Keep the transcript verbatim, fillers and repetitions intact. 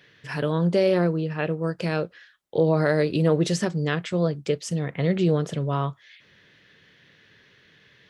we've had a long day or we've had a workout, or, you know, we just have natural like dips in our energy once in a while.